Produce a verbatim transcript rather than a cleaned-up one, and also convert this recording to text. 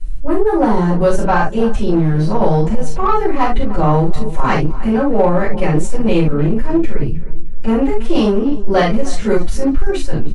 When the lad was about eighteen years old, his father had to go to fight in a war against a neighboring country, and the king led his troops in person.